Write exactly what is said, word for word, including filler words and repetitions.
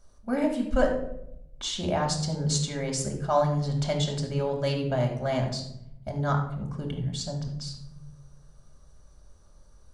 "Where have you put?" she asked him mysteriously, calling his attention to the old lady by a glance, and not concluding her sentence.